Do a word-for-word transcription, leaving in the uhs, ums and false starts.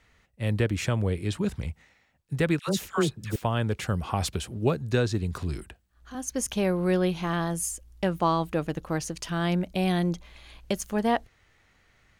And Debbie Shumway is with me. Debbie, let's first define the term hospice. What does it include? Hospice care really has evolved over the course of time, and it's for that